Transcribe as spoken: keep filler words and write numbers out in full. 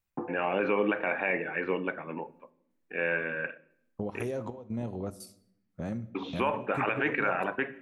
يعني عايز اقول لك على حاجه، عايز اقول لك على نقطه. آه، هو حقيقة جوه دماغه بس، فاهم يعني، هو بالظبط. ممكن على يكون فكره، على هو. فكره